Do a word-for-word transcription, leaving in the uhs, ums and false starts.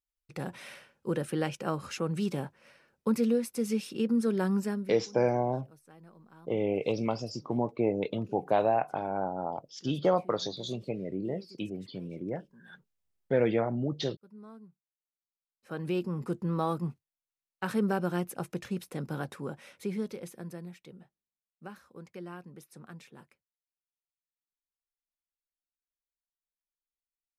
Oder vielleicht auch schon wieder. Und sie löste sich ebenso langsam wie Esta aus seiner Umarmung. eh, es más así como que enfocada a, sí lleva procesos ingenieriles y de ingeniería, pero lleva muchas. Guten Morgen. Von wegen Guten Morgen. Achim war bereits auf Betriebstemperatur. Sie hörte es an seiner Stimme. Wach und geladen bis zum Anschlag.